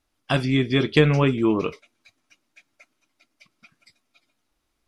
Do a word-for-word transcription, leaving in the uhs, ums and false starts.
Ad yidir kan wayyur.